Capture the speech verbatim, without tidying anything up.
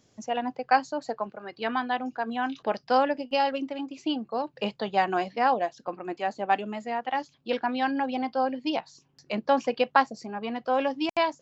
en este caso, se comprometió a mandar un camión por todo lo que queda del veinte veinticinco. Esto ya no es de ahora, se comprometió hace varios meses atrás y el camión no viene todos los días. Entonces, ¿qué pasa? Si no viene todos los días,